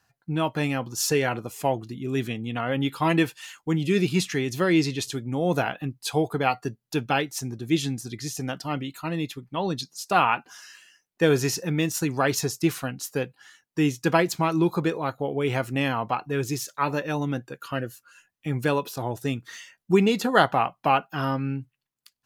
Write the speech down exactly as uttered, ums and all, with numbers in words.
not being able to see out of the fog that you live in, you know, and you kind of, when you do the history, it's very easy just to ignore that and talk about the debates and the divisions that exist in that time. But you kind of need to acknowledge at the start, there was this immensely racist difference that these debates might look a bit like what we have now, but there was this other element that kind of envelops the whole thing. We need to wrap up, but um,